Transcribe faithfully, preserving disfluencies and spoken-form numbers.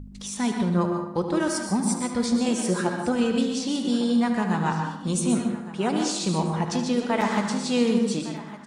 キサイトのオトロス・コンスタトシネース・ハット エービーシーディー 中川にせんピアニッシモはちじゅうからはちじゅういち